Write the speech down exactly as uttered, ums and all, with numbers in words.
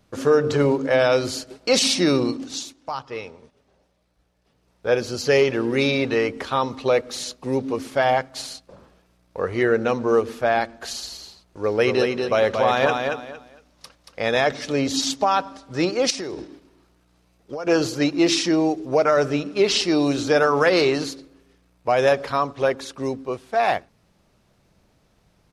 referred to as issue spotting. That is to say, to read a complex group of facts or hear a number of facts related, related by a client, by a client and actually spot the issue. What is the issue? What are the issues that are raised by that complex group of facts?